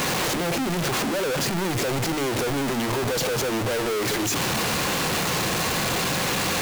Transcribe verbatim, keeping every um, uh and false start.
lakini vitu wale wasije itabidi itabidi you go back to your Bible experience